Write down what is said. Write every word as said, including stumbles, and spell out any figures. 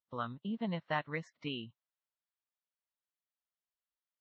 problem, even if that risk d